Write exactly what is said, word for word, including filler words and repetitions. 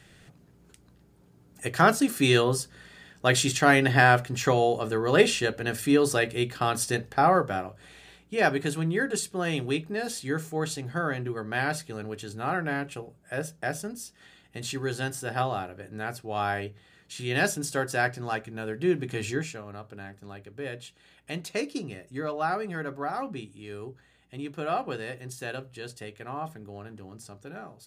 It constantly feels like she's trying to have control of the relationship, and it feels like a constant power battle. Yeah, because when you're displaying weakness, you're forcing her into her masculine, which is not her natural es- essence, and she resents the hell out of it. And that's why she, in essence, starts acting like another dude, because you're showing up and acting like a bitch and taking it. You're allowing her to browbeat you, and you put up with it instead of just taking off and going and doing something else.